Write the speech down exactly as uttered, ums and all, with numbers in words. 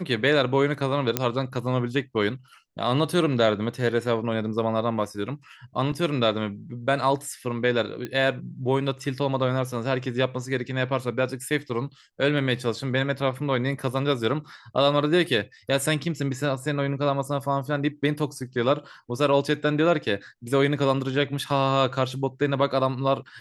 ki beyler bu oyunu kazanabiliriz. Harbiden kazanabilecek bir oyun. Ya anlatıyorum derdimi. T R S Avru'nun oynadığım zamanlardan bahsediyorum. Anlatıyorum derdimi. Ben altı sıfırım beyler. Eğer bu oyunda tilt olmadan oynarsanız, herkes yapması gerekeni yaparsa, birazcık safe durun. Ölmemeye çalışın. Benim etrafımda oynayın, kazanacağız diyorum. Adamlar da diyor ki ya sen kimsin? Biz sen- senin oyunu kazanmasına falan filan deyip beni toksikliyorlar. Bu sefer all chat'ten diyorlar ki bize oyunu kazandıracakmış. Ha ha ha, karşı bot lane'e bak adamlar